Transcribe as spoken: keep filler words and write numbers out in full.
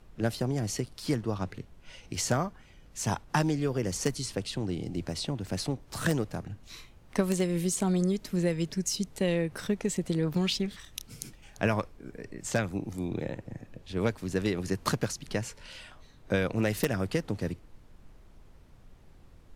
L'infirmière, elle sait qui elle doit rappeler. Et ça, ça a amélioré la satisfaction des, des patients de façon très notable. Quand vous avez vu cinq minutes, vous avez tout de suite euh, cru que c'était le bon chiffre? Alors, ça, vous, vous, euh, je vois que vous avez, vous êtes très perspicace. Euh, on avait fait la requête, donc avec